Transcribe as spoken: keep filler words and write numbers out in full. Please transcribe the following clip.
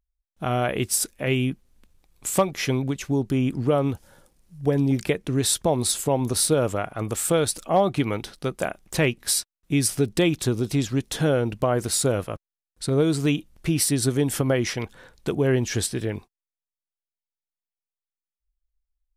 Uh, it's a function which will be run when you get the response from the server, and the first argument that that takes is the data that is returned by the server. So those are the pieces of information that we're interested in.